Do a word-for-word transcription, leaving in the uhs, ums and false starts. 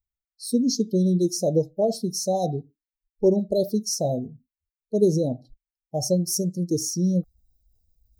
substituindo o indexador pós-fixado por um pré-fixado. Por exemplo, passando de cento e trinta e cinco